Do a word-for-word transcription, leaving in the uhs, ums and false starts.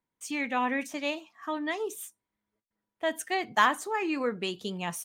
See your daughter today? How nice. That's good. That's why you were baking yesterday.